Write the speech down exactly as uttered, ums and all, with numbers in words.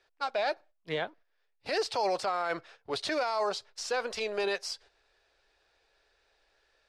Not bad. Yeah. His total time was two hours, seventeen minutes,